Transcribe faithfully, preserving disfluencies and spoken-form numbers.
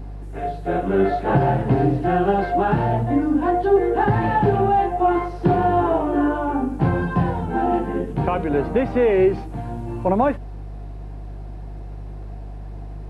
Yes, Traveler Sky, please tell us why you had to hide away for so long. Fabulous. This is one of my